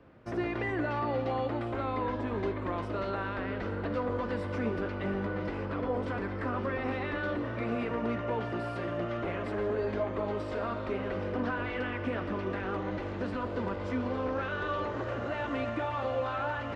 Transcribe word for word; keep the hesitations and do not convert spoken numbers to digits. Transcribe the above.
Stay below, overflow till we cross the line. I don't want this dream to end. I won't try to comprehend. You're here and we both ascend. Dancing with your ghost again. I'm high and I can't come down. There's nothing but you around. Let me go.